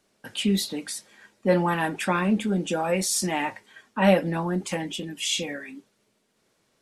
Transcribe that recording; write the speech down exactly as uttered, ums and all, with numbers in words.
acoustics, then when I'm trying to enjoy a snack, I have no intention of sharing.